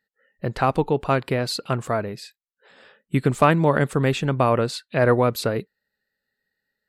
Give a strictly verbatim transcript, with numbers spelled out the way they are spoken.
and topical podcasts on Fridays. You can find more information about us at our website,